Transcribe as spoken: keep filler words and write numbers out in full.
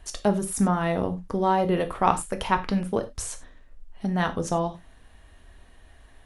of a smile glided across the captain's lips, and that was all.